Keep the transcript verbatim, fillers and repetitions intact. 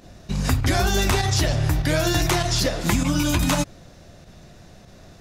Girl, look at ya, girl, look at ya. You look like